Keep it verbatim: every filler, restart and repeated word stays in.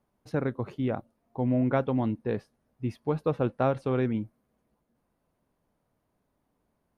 se recogía, como un gato montés, dispuesto a saltar sobre mí.